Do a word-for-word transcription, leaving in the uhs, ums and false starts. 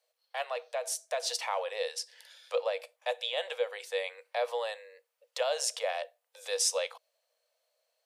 and like that's that's just how it is. But like at the end of everything, Evelyn does get this like